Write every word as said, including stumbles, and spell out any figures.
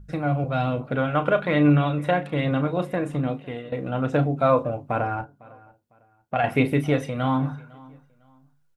Sí no he jugado, pero no creo que no sea que no me gusten, sino que no los he jugado como para, para decir si sí o si no.